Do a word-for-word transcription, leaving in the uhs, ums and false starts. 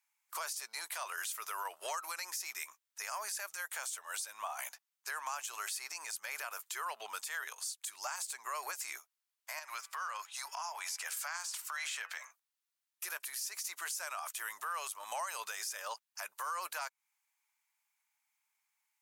Quested new colors for their award-winning seating. They always have their customers in mind. Their modular seating is made out of durable materials to last and grow with you. And with Burrow, you always get fast, free shipping. Get up to sixty percent off during Burrow's Memorial Day sale at burrow dot com.